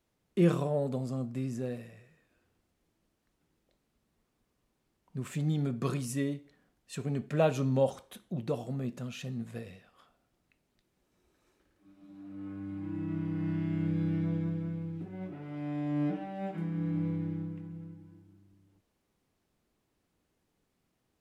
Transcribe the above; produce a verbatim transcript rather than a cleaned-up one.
errant dans un désert. Nous finîmes brisés sur une plage morte où dormait un chêne vert.